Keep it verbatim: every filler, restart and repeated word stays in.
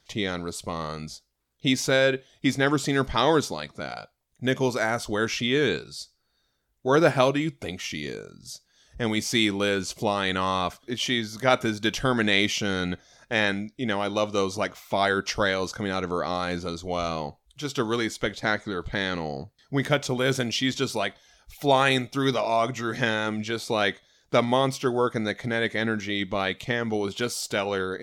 Tian responds. He said he's never seen her powers like that. Nichols asks where she is. Where the hell do you think she is? And we see Liz flying off. She's got this determination, and, you know, I love those, like, fire trails coming out of her eyes as well. Just a really spectacular panel. We cut to Liz, and she's just, like, flying through the Ogdruhem, just, like, the monster work and the kinetic energy by Campbell is just stellar.